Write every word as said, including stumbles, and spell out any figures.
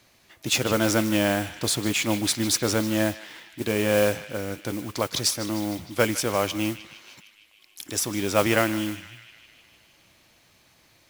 Ty červené země, to jsou většinou muslimské země, kde je ten útlak křesťanů velice vážný, kde jsou lidé zavíraní,